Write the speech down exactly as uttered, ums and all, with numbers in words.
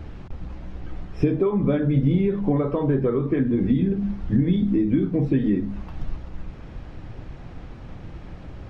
Cet homme vint lui dire qu'on l'attendait à l'hôtel de ville, lui et deux conseillers.